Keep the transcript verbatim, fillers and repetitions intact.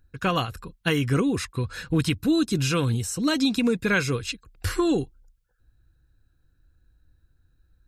шоколадку, а игрушку. Ути-пути, Джонни, сладенький мой пирожочек. Пфу!